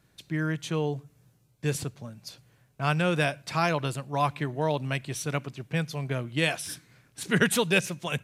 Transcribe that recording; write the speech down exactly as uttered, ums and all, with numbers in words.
spiritual disciplines. Now, I know that title doesn't rock your world and make you sit up with your pencil and go, yes, spiritual discipline.